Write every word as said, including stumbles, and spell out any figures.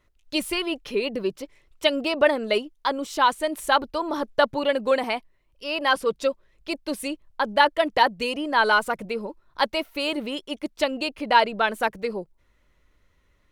ਕਿਸੇ ਵੀ ਖੇਡ ਵਿੱਚ ਚੰਗੇ ਬਣਨ ਲਈ ਅਨੁਸ਼ਾਸਨ ਸਭ ਤੋਂ ਮਹੱਤਵਪੂਰਨ ਗੁਣ ਹੈ। ਇਹ ਨਾ ਸੋਚੋ ਕੀ ਤੁਸੀਂ ਅੱਧਾ ਘੰਟਾ ਦੇਰੀ ਨਾਲ ਆ ਸਕਦੇ ਹੋ ਅਤੇ ਫਿਰ ਵੀ ਇੱਕ ਚੰਗੇ ਖਿਡਾਰੀ ਬਣ ਸਕਦੇ ਹੋ।